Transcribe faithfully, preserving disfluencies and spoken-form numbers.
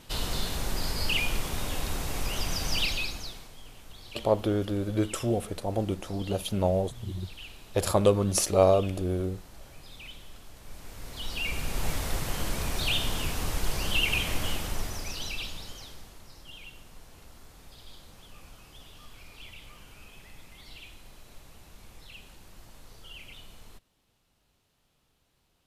Qui parle de, de, de tout en fait, vraiment de tout, de la finance, de- être un homme en islam, de...